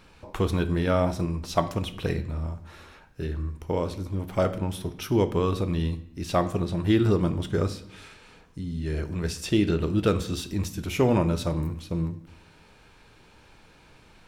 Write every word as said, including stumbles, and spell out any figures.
på sådan et mere sådan samfundsplan, og øh, prøver også lidt at pege på nogle strukturer, både sådan i, i samfundet som helhed, men måske også i øh, universitetet eller uddannelsesinstitutionerne, som, som